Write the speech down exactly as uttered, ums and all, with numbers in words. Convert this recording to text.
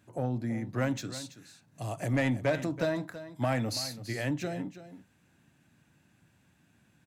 all the branches. Uh, a main battle tank minus the engine.